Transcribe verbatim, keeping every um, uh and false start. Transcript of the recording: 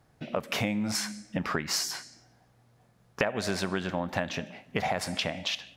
of kings and priests. That was his original intention. It hasn't changed.